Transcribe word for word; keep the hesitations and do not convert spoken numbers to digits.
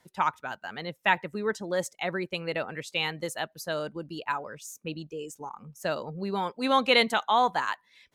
talked about them. And in fact, if we were to list everything they don't understand, this episode would be hours, maybe days long. So we won't we won't get into all that.